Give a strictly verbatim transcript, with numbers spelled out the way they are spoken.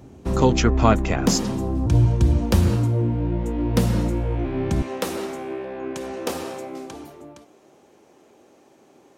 Culture Podcast.